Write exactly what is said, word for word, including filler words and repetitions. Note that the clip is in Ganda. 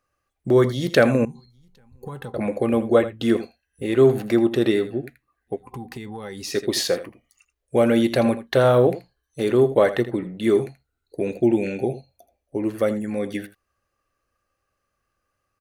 Bw'ogiyitamu kwata ku mukono gwa ddyo era ovuge butereevu okutuuka ebwayise ku ssatu. Wano yita mu ttaawo era okwate ku ddyo ku nkulungo oluvannyuma ogive.